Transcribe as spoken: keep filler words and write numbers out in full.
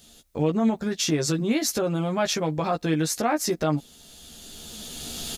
в одному ключі. З однієї сторони ми бачимо багато ілюстрацій, там